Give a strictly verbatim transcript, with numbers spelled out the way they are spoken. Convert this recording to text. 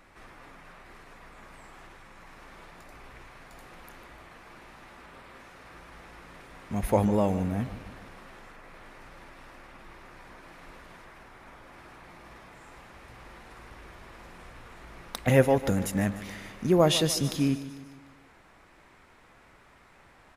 Uma Fórmula um, né? É revoltante, né? E eu acho assim que